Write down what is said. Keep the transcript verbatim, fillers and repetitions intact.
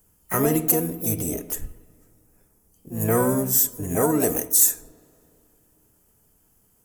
American Idiot knows no limits.